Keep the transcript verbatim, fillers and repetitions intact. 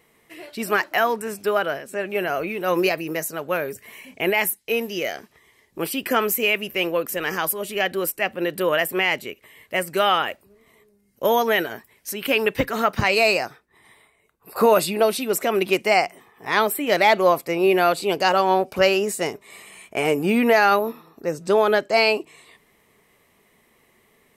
She's my eldest daughter. So, you know, you know me, I be messing up words. And that's India. When she comes here, everything works in her house. All she got to do is step in the door. That's magic. That's God. All in her. So you came to pick up her paella. Of course, you know she was coming to get that. I don't see her that often, you know. She got her own place and, and you know, just doing her thing.